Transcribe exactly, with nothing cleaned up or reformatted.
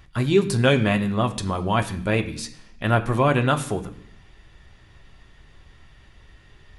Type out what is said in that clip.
I yield to no man in love to my wife and babies, and I provide enough for them.